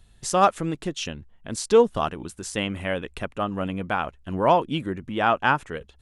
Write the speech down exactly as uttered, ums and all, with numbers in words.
They saw it from the kitchen, and still thought it was the same hare that kept on running about, and were all eager to be out after it.